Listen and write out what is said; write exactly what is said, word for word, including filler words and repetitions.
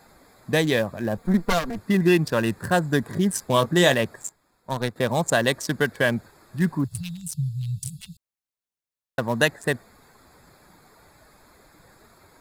D'ailleurs, la plupart des pilgrims sur les traces de Christ sont appelés Alex, en référence à Alex Supertramp. Du coup, avant d'accepter